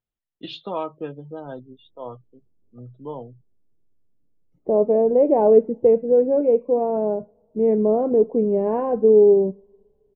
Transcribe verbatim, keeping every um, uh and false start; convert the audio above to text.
Stop, é verdade, stop. Muito bom. Então era legal. Esses tempos eu joguei com a minha irmã, meu cunhado.